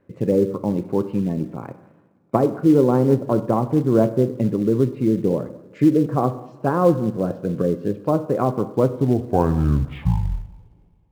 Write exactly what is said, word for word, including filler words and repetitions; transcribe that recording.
today for only fourteen ninety-five. Bite Clear aligners are doctor-directed and delivered to your door. Treatment costs thousands less than braces, plus they offer flexible financing.